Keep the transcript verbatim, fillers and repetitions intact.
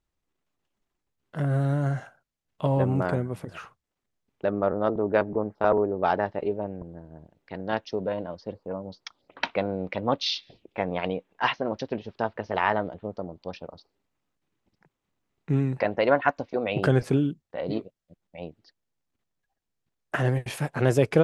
اه اه ممكن لما ابقى فاكره. لما رونالدو جاب جون فاول، وبعدها تقريبا كان ناتشو باين او سيرخيو راموس. كان كان ماتش، كان يعني احسن الماتشات اللي شفتها في كاس العالم ألفين وتمنتاشر اصلا. امم كان تقريبا حتى في يوم عيد. وكانت ال... تقريبا في يوم عيد. انا مش فاكر، انا ذاكرة